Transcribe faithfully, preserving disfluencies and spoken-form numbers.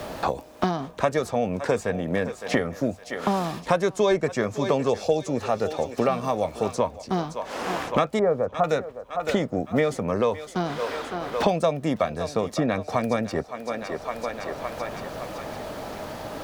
头，嗯，他就从我们课程里面卷腹，嗯，他就做一个卷腹动作 ，hold 住他的头，不让他往后撞击。嗯，那第二个，他的屁股没有什么肉，嗯，碰撞地板的时候，竟然髋关节，髋关节，髋关节，髋关节。